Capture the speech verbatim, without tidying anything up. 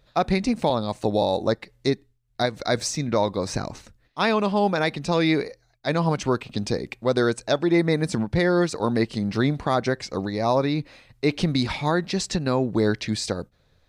A painting falling off the wall, like it, I've I've seen it all go south. I own a home, and I can tell you, I know how much work it can take. Whether it's everyday maintenance and repairs or making dream projects a reality, it can be hard just to know where to start.